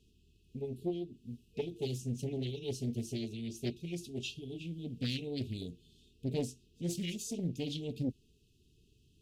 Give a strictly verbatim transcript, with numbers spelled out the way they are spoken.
When Paul built this and some of the other synthesizers, they placed a rechargeable battery here because this has some digital control.